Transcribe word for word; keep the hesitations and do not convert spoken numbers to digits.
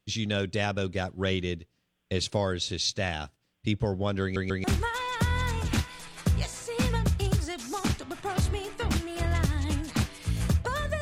as you know, Dabo got rated as far as his staff. People are wondering.